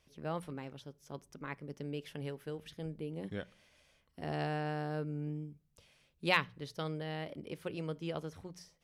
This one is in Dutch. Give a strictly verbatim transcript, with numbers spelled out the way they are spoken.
Weet je wel, voor mij was dat altijd te maken met een mix van heel veel verschillende dingen. Ja, um, ja dus dan uh, voor iemand die altijd goed